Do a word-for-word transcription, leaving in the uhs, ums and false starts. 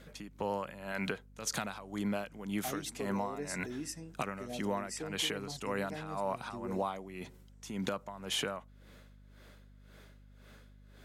people, and that's kind of how we met when you first came on. And I don't know if you want to kind of share the story on how, how and why we teamed up on the show.